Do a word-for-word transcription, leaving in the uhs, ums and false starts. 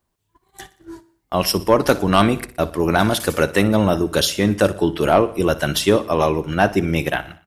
El suport econòmic a programes que pretenguen l'educació intercultural i l'atenció a l'alumnat immigrant.